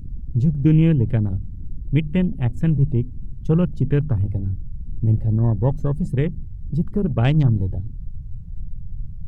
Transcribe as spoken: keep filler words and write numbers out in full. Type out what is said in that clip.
ᱡᱩᱜᱽ ᱫᱩᱱᱤᱭᱟᱹ ᱞᱮᱠᱟᱱᱟᱜ ᱢᱤᱫᱴᱮᱱ ᱮᱠᱥᱮᱱ ᱵᱷᱤᱛᱤᱠ ᱪᱚᱞᱚᱛ ᱪᱤᱛᱟᱹᱨ ᱛᱟᱦᱮᱸ ᱠᱟᱱᱟ, ᱢᱮᱱᱠᱷᱟᱱ ᱱᱚᱣᱟ ᱵᱚᱠᱥ ᱚᱯᱷᱤᱥ ᱨᱮ ᱡᱤᱛᱠᱟᱹᱨ ᱵᱟᱭ ᱧᱟᱢ ᱞᱮᱫᱟ।